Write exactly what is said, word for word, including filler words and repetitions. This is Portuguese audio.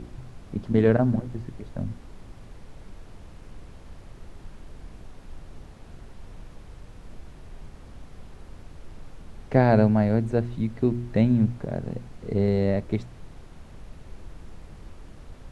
Tem que melhorar muito essa questão. Cara, o maior desafio que eu tenho, cara, é a questão